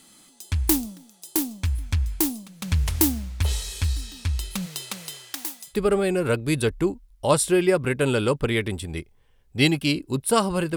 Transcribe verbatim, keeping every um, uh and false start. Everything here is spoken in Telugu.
వృత్తిపరమైన రగ్బీ జట్టు ఆస్ట్రేలియా, బ్రిటన్లలో పర్యటించింది, దీనికి ఉత్సాహభరిత